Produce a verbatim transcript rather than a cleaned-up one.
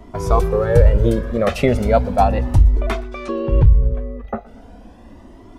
Myself Ferreira, and he, you know, cheers me up about it.